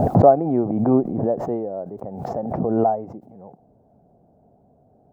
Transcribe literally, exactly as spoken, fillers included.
So I mean it will be good if let's say uh, they can centralize it, you know.